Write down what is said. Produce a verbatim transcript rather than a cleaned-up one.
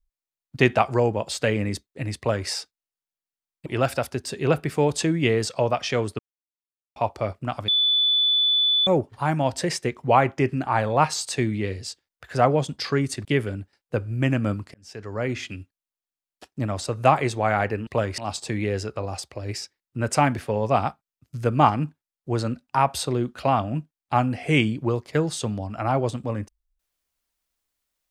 did that robot stay in his in his place? He left after t he left before two years. Oh, that shows the Hopper not having. Oh, I'm autistic. Why didn't I last two years? Because I wasn't treated, given the minimum consideration. You know, so that is why I didn't place the last two years at the last place. And the time before that, the man was an absolute clown, and he will kill someone, and I wasn't willing to.